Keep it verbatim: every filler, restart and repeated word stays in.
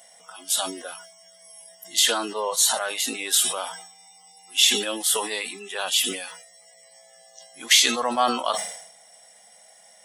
감사합니다. 이 시간도 살아계신 예수가 우리 심령 속에 임재하시며 육신으로만 왔